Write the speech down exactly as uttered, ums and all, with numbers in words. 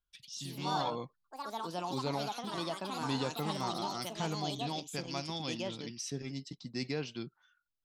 Effectivement, euh, aux alentours, aux alentours, mais il y a quand même mais il y a un, quand même un, un calme un calme ambiant permanent et une, une sérénité qui dégage de,